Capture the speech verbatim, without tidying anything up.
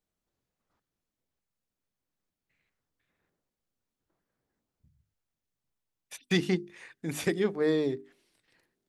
Sí, en serio fue.